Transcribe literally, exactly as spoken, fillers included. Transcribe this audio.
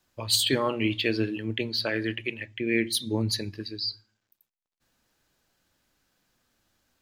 Osteon reaches a limiting size, it inactivates bone synthesis.